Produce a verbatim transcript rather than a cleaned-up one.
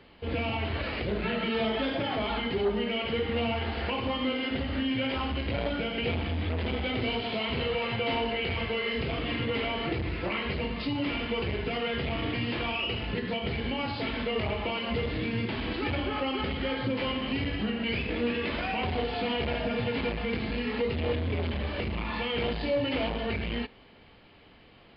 Show me love.